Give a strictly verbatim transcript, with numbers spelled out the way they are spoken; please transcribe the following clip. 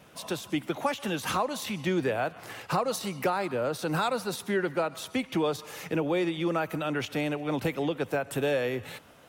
to speak. The question is, how does he do that? How does he guide us? And how does the Spirit of God speak to us in a way that you and I can understand it? We're going to take a look at that today.